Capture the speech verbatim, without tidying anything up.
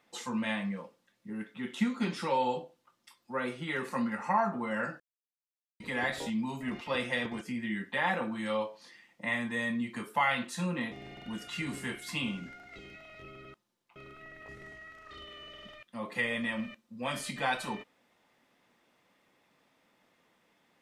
for manual. Your, your Q control right here from your hardware, you can actually move your playhead with either your data wheel, and then you could fine tune it with Q fifteen. Okay, and then once you got to a